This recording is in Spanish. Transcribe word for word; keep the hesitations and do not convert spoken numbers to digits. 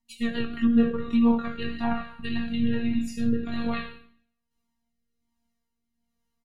y en el Club Deportivo Capiatá de la Primera División de Paraguay.